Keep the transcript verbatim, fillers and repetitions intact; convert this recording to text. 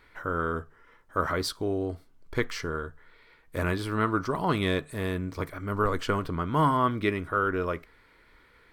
her her high school picture, and I just remember drawing it, and like I remember like showing it to my mom, getting her to like